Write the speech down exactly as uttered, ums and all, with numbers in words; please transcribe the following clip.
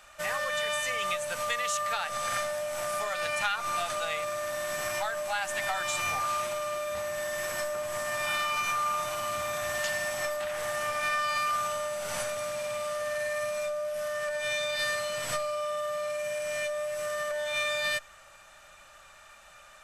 Now what you're seeing is the finished cut for the top of the hard plastic arch support.